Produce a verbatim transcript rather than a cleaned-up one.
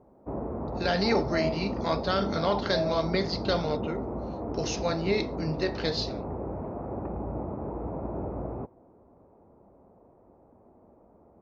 Lanny O'Grady entame un entraînement médicamenteux pour soigner une dépression.